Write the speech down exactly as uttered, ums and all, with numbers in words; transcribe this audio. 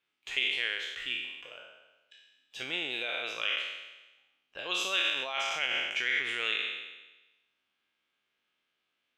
take care is Pete, but to me, that was like, that was like the last time Drake was really